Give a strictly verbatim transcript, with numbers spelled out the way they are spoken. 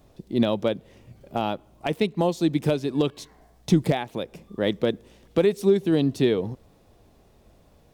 you know, but uh, I think mostly because it looked too Catholic, right? But but it's Lutheran too.